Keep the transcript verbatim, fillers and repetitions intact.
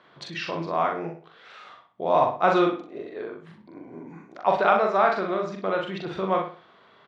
muss ich schon sagen, boah, also äh, auf der anderen Seite ne, sieht man natürlich eine Firma